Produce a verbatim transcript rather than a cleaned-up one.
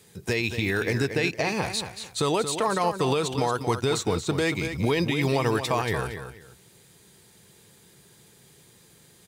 they hear and that they ask. So let's start off the list, Mark, with this one. It's a biggie. When do you want to retire?